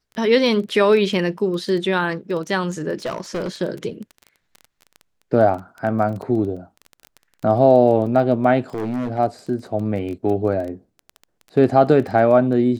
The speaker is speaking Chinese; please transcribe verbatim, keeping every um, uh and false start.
呃，有点久以前的故事，居然有这样子的角色设定。对啊，还蛮酷的。然后那个 Michael， 因为他是从美国回来的，所以他对台湾的一